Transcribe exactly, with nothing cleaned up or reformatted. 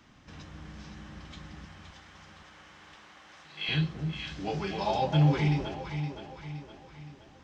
And what we've all been waiting for.